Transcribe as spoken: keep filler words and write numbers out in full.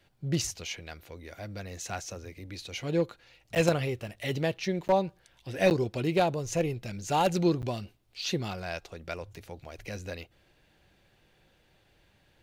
biztos, hogy nem fogja. Ebben én száz százalékig biztos vagyok. Ezen a héten egy meccsünk van, az Európa Ligában szerintem Salzburgban simán lehet, hogy Belotti fog majd kezdeni.